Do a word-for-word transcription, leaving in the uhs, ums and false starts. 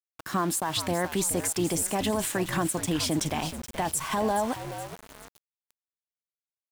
com slash therapy sixty to schedule a free consultation today. That's hello